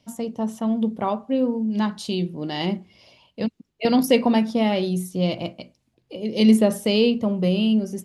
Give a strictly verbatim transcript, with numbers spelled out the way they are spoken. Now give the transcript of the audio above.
aceitação do próprio nativo, né? Eu, eu não sei como é que é aí, se é, é- é- eles aceitam bem os